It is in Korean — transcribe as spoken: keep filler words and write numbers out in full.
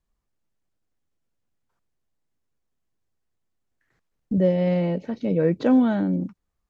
근데 사실 열정은